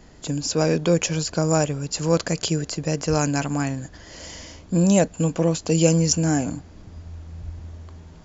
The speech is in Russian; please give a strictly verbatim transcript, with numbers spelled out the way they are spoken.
Чем свою дочь разговаривать, вот какие у тебя дела нормально. Нет, ну просто я не знаю.